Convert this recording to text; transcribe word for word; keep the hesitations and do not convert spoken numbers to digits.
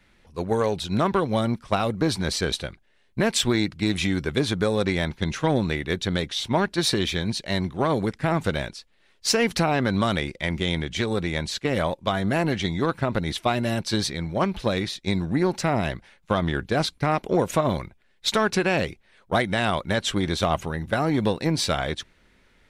the world's number one cloud business system. NetSuite gives you the visibility and control needed to make smart decisions and grow with confidence. Save time and money and gain agility and scale by managing your company's finances in one place in real time from your desktop or phone. Start today. Right now, NetSuite is offering valuable insights.